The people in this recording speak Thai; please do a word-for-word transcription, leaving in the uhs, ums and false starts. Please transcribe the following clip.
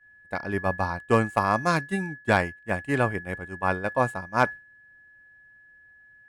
จากอาลีบาบาจนสามารถยิ่งใหญ่อย่างที่เราเห็นในปัจจุบันแล้วก็สามารถ